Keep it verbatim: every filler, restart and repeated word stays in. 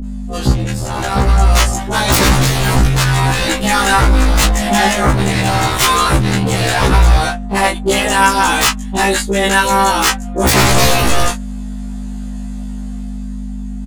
Spin a